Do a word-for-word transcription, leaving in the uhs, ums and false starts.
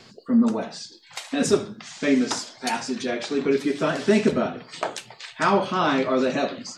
from the west. That's a famous passage, actually, but if you th think about it, how high are the heavens?